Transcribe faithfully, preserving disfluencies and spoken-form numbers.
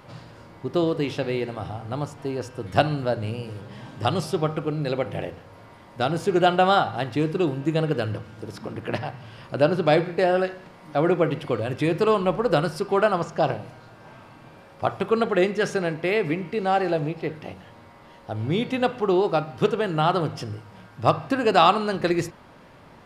హుతోతైషవే నమః నమస్తే అస్తు ధన్వనే. ధనుస్సు పట్టుకుని నిలబడ్డాడు ఆయన. ధనుస్సుకు దండమా? ఆయన చేతిలో ఉంది కనుక దండం. తెలుసుకోండి, ఇక్కడ ఆ ధనుస్సు బయటపెట్టి ఎవడు పట్టించుకోడు. ఆయన చేతిలో ఉన్నప్పుడు ధనుస్సు కూడా నమస్కారం. పట్టుకున్నప్పుడు ఏం చేస్తానంటే వింటి నారు ఇలా మీటెట్టు ఆయన. ఆ మీటినప్పుడు ఒక అద్భుతమైన నాదం వచ్చింది. భక్తుడికి అది ఆనందం కలిగిస్తుంది.